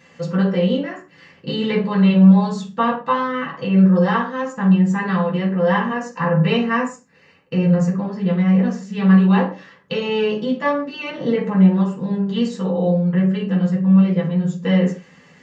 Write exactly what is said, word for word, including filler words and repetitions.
dos proteínas y le ponemos papa en rodajas, también zanahoria en rodajas, arvejas, eh, no sé cómo se llaman allá, no sé si llaman igual, eh, y también le ponemos un guiso o un refrito, no sé cómo le llamen ustedes.